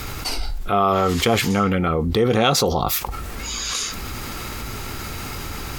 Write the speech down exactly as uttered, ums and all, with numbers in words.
Uh, Josh, no, no, no. David Hasselhoff.